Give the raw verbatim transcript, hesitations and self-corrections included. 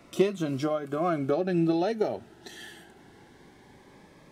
kids enjoy doing, building the Lego.